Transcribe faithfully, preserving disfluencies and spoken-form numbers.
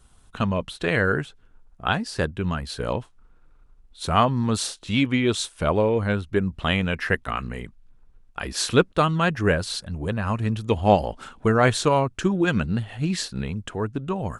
come upstairs, I said to myself, "Some mischievous fellow has been playing a trick on me." I slipped on my dress and went out into the hall, where I saw two women hastening toward the door.